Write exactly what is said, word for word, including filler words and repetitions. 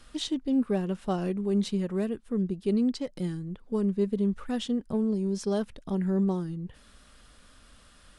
She had been gratified when she had read it from beginning to end. One vivid impression only was left on her mind.